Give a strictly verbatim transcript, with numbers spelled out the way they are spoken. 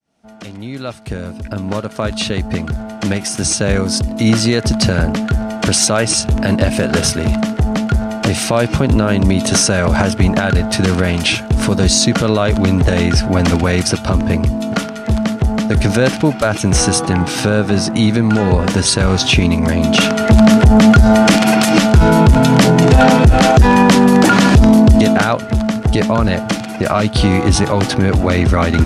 A new luff curve and modified shaping makes the sails easier to turn, precise and effortlessly. A five point nine meter sail has been added to the range for those super light wind days when the waves are pumping. The convertible batten system furthers even more the sail's tuning range. Get out, get on it. The I Q is the ultimate wave riding